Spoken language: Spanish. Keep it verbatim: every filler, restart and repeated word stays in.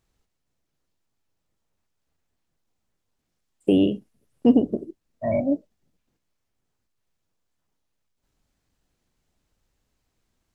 Sí. A ver.